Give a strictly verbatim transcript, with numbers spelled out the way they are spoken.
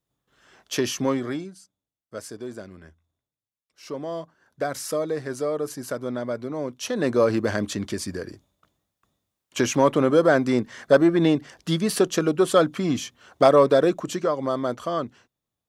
چشمای ریز و صدای زنونه. شما در سال هزار و سیصد و نود و نه چه نگاهی به همچین کسی دارید؟ چشماتون رو ببندین و ببینین دویست و چهل و دو سال پیش برادرای کوچیک آقا محمد خان